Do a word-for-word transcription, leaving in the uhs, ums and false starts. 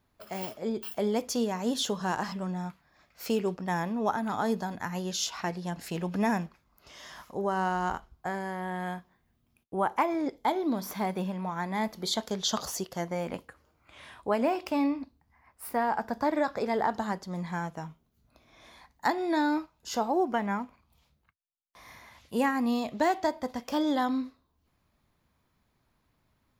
التي يعيشها أهلنا في لبنان، وأنا أيضا أعيش حاليا في لبنان، وألمس هذه المعاناة بشكل شخصي كذلك. ولكن سأتطرق إلى الأبعد من هذا، أن شعوبنا يعني باتت تتكلم